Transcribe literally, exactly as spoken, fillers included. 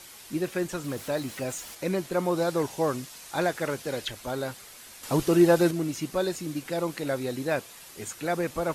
y defensas metálicas en el tramo de Adolhorn a la carretera Chapala. Autoridades municipales indicaron que la vialidad es clave para